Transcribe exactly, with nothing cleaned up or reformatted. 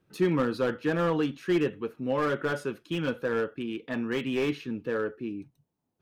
Tumors are generally treated with more aggressive chemotherapy and radiation therapy.